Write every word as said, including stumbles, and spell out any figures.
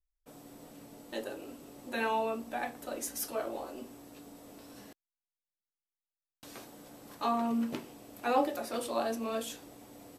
And then, then I went back to like square one. Um, I don't get to socialize much.